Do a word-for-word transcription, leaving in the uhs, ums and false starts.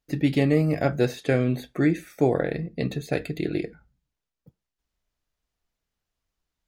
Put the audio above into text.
the beginning of the Stones' brief foray into psychedelia.